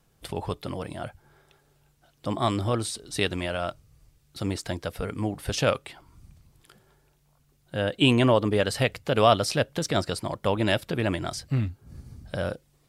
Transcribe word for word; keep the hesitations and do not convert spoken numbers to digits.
två sjuttonåringar. De anhölls sedermera som misstänkta för mordförsök. Eh, ingen av dem begärdes häktade och alla släpptes ganska snart, dagen efter vill jag minnas. Mm. Eh,